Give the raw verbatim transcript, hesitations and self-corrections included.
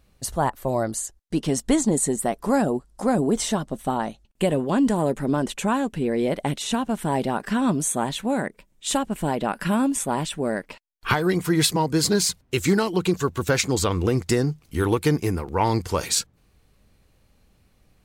platforms. Because businesses that grow, grow with Shopify. Get a one dollar per month trial period at shopify.com slash work. Shopify.com slash work. Hiring for your small business? If you're not looking for professionals on LinkedIn, you're looking in the wrong place.